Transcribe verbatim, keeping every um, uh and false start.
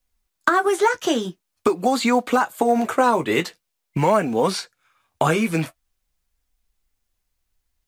I was lucky. But was your platform crowded? Mine was. I even...